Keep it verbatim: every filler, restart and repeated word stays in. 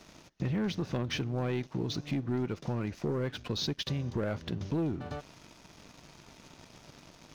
And here's the function y equals the cube root of quantity four x plus sixteen graphed in blue.